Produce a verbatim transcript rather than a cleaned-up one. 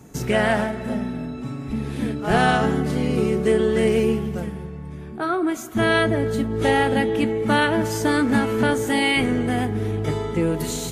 Tarde deleita a uma estrada de pedra que passa na fazenda. É teu destino.